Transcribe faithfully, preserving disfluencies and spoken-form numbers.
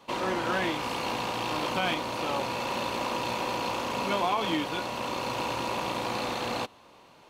tournament race on the tank, so we'll all use it.